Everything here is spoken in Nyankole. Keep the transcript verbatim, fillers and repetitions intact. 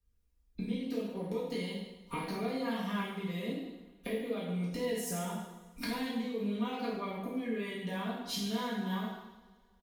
Milton Obote akaba yahambire Edward Mutesa kandi omu mwaka gwa kumi na mwenda kinana